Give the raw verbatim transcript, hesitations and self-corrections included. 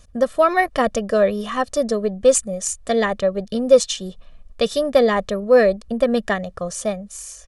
The former category have to do with business, the latter with industry, taking the latter word in the mechanical sense.